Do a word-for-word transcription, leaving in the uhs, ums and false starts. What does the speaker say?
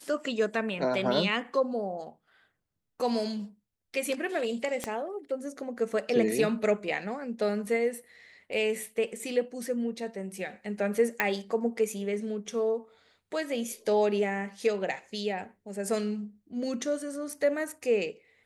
que yo también Ajá. tenía como, como un, que siempre me había interesado, entonces como que fue Sí. elección propia, ¿no? Entonces, este, sí le puse mucha atención. Entonces ahí como que sí ves mucho, pues de historia, geografía, o sea, son muchos esos temas que